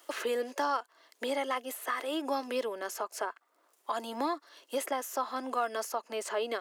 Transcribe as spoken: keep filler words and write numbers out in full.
Film त मेरा लागि साह्रै गम्भीर हुन सक्छ अनि म यसलाई सहन गर्न सक्ने छैन।